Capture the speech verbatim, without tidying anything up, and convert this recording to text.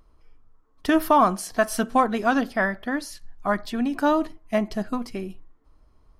Two fonts that support the other characters are Junicode and Tahuti.